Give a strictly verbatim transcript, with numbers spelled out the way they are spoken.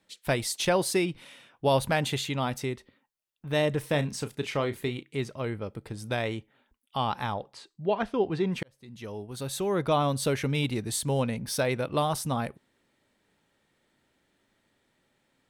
face Chelsea, whilst Manchester United, their defence of the trophy is over because they are out. What I thought was interesting, Joel, was I saw a guy on social media this morning say that last night